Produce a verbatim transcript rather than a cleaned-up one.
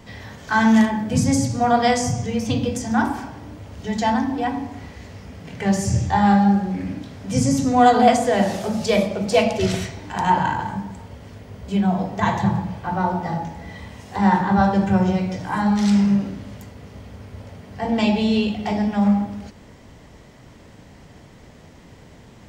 And uh, this is more or less, do you think it's enough? Georgiana, yeah? Because um, this is more or less uh, object, objective, uh, you know, data about that, uh, about the project. Um, and maybe, I don't know,